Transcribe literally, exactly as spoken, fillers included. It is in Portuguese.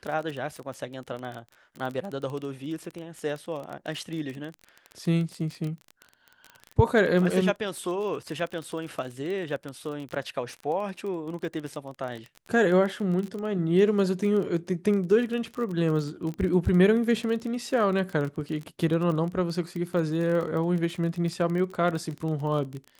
entrada já, você consegue entrar na, na beirada da rodovia, você tem acesso às trilhas, né? Sim, sim, sim. Pô, cara, eu, Mas você, eu... já pensou, você já pensou em fazer, já pensou em praticar o esporte ou nunca teve essa vontade? Cara, eu acho muito maneiro, mas eu tenho, eu tenho, tenho dois grandes problemas. O, o primeiro é o investimento inicial, né, cara? Porque, querendo ou não, pra você conseguir fazer, é um investimento inicial meio caro, assim, pra um hobby.